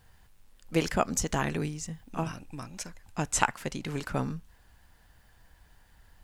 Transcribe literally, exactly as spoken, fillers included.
Velkommen til dig, Louise. Og, mange, mange tak. Og tak, fordi du vil komme.